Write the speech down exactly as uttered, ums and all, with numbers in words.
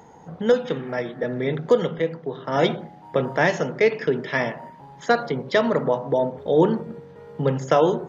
nơi chùm này đã miễn cốt lập phép của hai phần tái sản kết khởi thả sát trình chấm rồi bỏ bom ốn mình xấu